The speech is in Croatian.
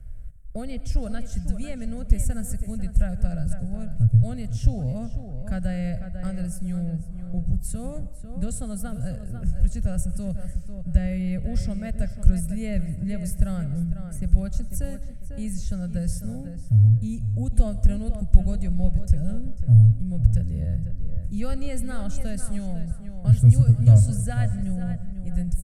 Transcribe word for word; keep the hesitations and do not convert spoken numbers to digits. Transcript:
On je čuo, znači dvije minute i sedam sekundi trajao taj razgovor. Okay. On je čuo kada je Anders nju upucao. Doslovno znam, e, pročitala sam to, da je ušao metak kroz lijev, lijevu stranu sljepočice, izišao na desnu i u tom trenutku pogodio mobitel. I mobitel je... I on nije znao što je s njom. On, nju, nju su zadnju identificirali.